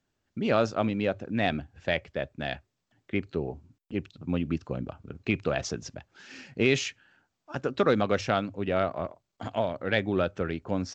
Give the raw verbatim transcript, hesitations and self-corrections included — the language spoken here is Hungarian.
Mi az, ami miatt nem fektetne kriptó, kriptó mondjuk bitcoinba, crypto-assetsbe? És hát torony magasan ugye a, a regulatory